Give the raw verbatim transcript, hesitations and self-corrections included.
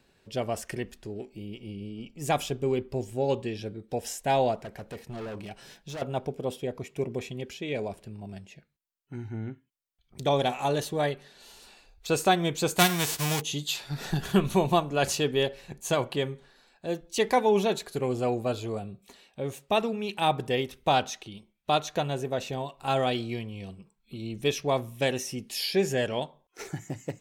JavaScriptu i, i zawsze były powody, żeby powstała taka technologia. Żadna po prostu jakoś turbo się nie przyjęła w tym momencie. Mhm. Dobra, ale słuchaj, przestańmy, przestańmy smucić, bo mam dla ciebie całkiem ciekawą rzecz, którą zauważyłem. Wpadł mi update paczki. Paczka nazywa się Array Union i wyszła w wersji trzy zero.